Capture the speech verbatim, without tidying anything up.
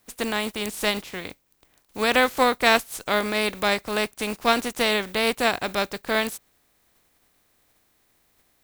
the nineteenth century. Weather forecasts are made by collecting quantitative data about the current